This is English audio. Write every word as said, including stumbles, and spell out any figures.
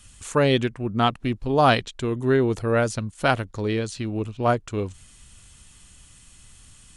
afraid it would not be polite to agree with her as emphatically as he would have liked to have.